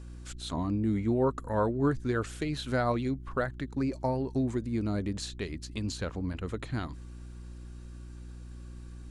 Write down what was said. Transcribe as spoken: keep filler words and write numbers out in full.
on New York are worth their face value practically all over the United States in settlement of account.